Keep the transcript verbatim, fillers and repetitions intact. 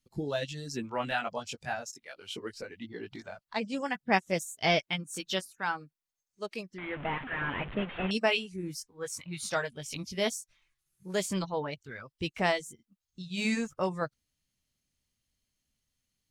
cool edges and run down a bunch of paths together. So we're excited to hear to do that. I do want to preface and, and say, just from looking through your background, I think anybody who's listen, who started listening to this, listen the whole way through, because you've over